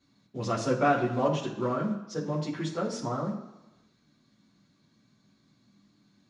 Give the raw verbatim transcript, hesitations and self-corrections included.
Was I so badly lodged at Rome? Said Monte Cristo, smiling.